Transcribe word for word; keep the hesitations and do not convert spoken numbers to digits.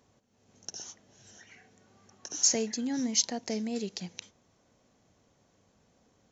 соединенные штаты америки